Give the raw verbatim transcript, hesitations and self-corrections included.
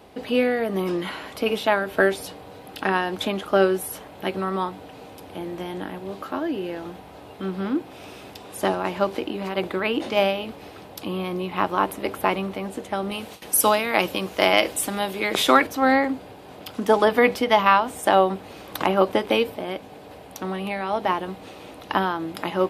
up here and then take a shower first, um, change clothes like normal, and then I will call you. Mm-hmm. So I hope that you had a great day and you have lots of exciting things to tell me. Sawyer, I think that some of your shorts were delivered to the house, so I hope that they fit. I want to hear all about them. Um, I hope